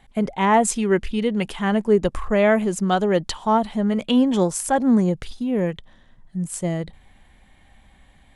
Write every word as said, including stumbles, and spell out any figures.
And as he repeated mechanically the prayer his mother had taught him, an angel suddenly appeared and said,